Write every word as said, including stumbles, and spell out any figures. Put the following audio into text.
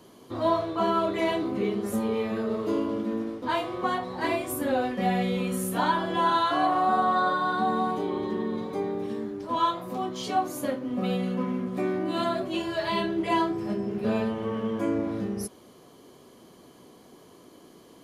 ôm bao đêm huyền diệu, ánh mắt ấy giờ này xa lắm. Thoáng phút chốc giật mình, ngỡ như em đang thật gần.